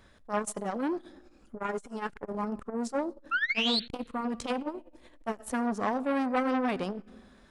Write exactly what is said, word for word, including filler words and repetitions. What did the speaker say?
Well said, Ellen, rising after a long perusal, laying the paper on the table. That sounds all very well in writing,